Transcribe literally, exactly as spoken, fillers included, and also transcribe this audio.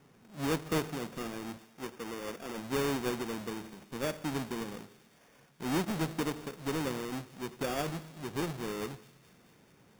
your personal time with the Lord on a very regular basis, perhaps even daily. And you can just get, a, get alone with God, with His Word,